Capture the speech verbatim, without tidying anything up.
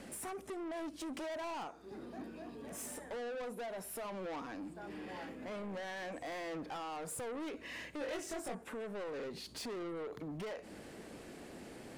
Something made you get up. Or was that a someone? someone. Amen. And uh, so we, you know, it's just a privilege to get